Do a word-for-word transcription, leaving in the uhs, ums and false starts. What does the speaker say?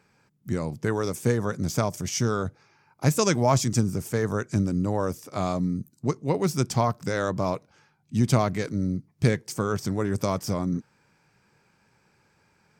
you know, they were the favorite in the South for sure. I still think Washington's the favorite in the North. Um, what, what was the talk there about Utah getting picked first, and what are your thoughts on?